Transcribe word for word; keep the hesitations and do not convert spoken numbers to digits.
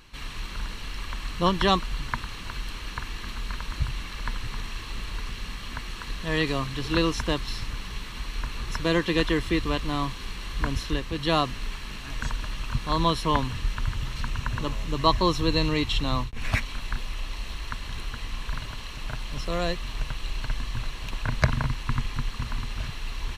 Don't jump. There you go, just little steps. It's better to get your feet wet now than slip. Good job. Almost home. The, the buckle's within reach now. That's alright.